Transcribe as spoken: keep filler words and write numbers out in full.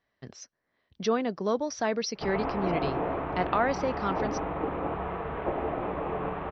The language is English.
Join a global cybersecurity community at R S A Conference.